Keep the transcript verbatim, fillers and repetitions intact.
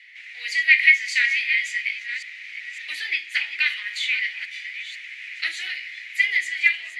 我现在开始相信人是灵。我说你早干嘛去了？他说真的是让我。